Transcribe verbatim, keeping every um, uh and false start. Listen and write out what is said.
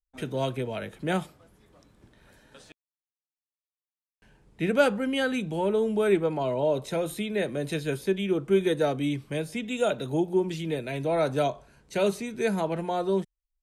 ဖြစ်သွားခဲ့ပါတယ်ခင်ဗျာဒီတစ်ပတ် Premier League ဘောလုံးပွဲတွေဘက်မှာတော့ Chelsea နဲ့ Manchester City တို့တွေ့ခဲ့ကြပြီး Man City ကတကူကိုမရှိနဲ့နိုင်သွားတာကြောင့် Chelsea သင်းဟာပထမဆုံး